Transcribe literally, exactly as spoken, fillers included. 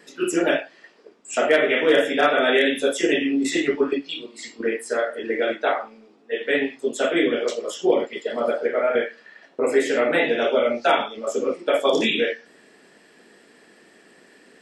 L'istituzione sappiate che poi è affidata alla realizzazione di un disegno collettivo di sicurezza e legalità, è ben consapevole proprio la scuola, che è chiamata a preparare professionalmente da quaranta anni, ma soprattutto a favorire